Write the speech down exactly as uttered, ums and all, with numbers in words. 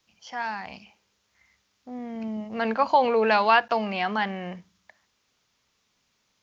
ใช่ อืม มันก็คงรู้แล้วว่าตรงเนี้ยมัน